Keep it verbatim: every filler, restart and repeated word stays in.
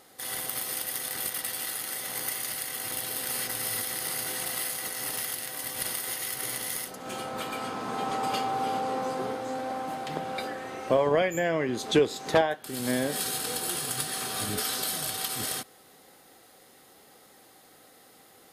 Well, right now he's just tacking it.